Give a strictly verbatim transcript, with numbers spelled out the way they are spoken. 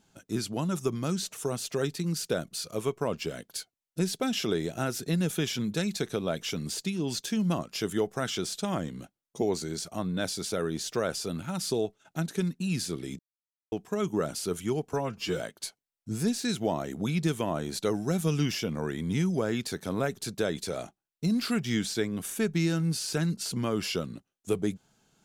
is one of the most frustrating steps of a project, especially as inefficient data collection steals too much of your precious time, causes unnecessary stress and hassle, and can easily delay progress of your project. This is why we devised a revolutionary new way to collect data, introducing Fibion Sense Motion, the beginning